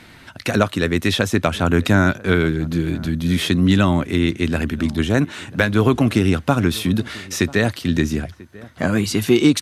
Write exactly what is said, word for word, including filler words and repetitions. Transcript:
alors qu'il avait été chassé par Charles Quint euh, de, de, du duché de Milan et, et de la République de Gênes, ben de reconquérir par le sud ces terres qu'il désirait. Ah oui, il s'est fait